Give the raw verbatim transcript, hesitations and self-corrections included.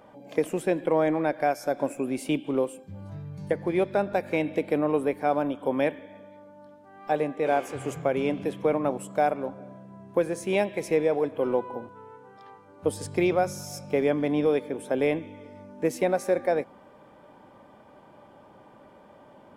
Jesús entró en una casa con sus discípulos y acudió tanta gente que no los dejaba ni comer. Al enterarse sus parientes fueron a buscarlo, pues decían que se había vuelto loco. Los escribas que habían venido de Jerusalén decían acerca de